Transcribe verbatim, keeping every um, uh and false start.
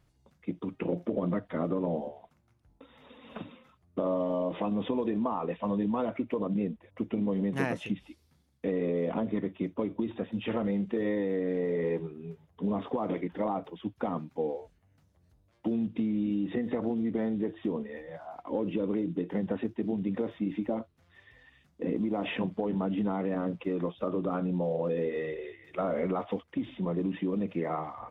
che purtroppo quando accadono uh, fanno solo del male, fanno del male a tutto l'ambiente, a tutto il movimento eh, calcistico. Sì. Eh, anche perché poi questa sinceramente una squadra che tra l'altro sul campo punti senza punti di penalizzazione eh, oggi avrebbe trentasette punti in classifica, eh, vi lascia un po' immaginare anche lo stato d'animo e la, la fortissima delusione che ha